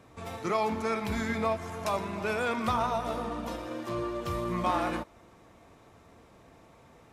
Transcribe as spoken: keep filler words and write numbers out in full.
Droomt er nu nog van de maan, maar